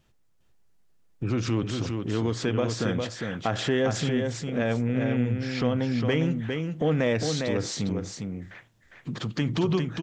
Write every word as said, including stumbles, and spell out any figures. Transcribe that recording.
Jujutsu, eu gostei bastante. Achei assim, assim é, um, é um shonen bem, bem honesto, honesto assim. assim. Tem tudo, tem tudo